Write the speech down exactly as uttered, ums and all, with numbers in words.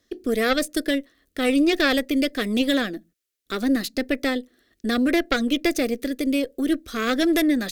ഈ പുരാവസ്തുക്കൾ കഴിഞ്ഞ കാലത്തിന്റെ കണ്ണികളാണ്. അവ നഷ്ടപ്പെട്ടാൽ നമ്മുടെ പങ്കിട്ട ചരിത്രത്തിന്റെ ഒരു ഭാഗം തന്നെ നഷ്ടം.